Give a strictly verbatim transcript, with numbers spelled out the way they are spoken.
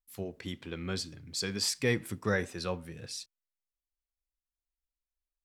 for people and Muslims. So the scope for growth is obvious.